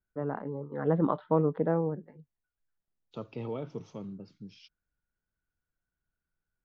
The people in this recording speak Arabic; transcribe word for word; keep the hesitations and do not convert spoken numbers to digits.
لا لا، يعني لازم اطفال وكده ولا ايه؟ طب كهواية فور فن بس مش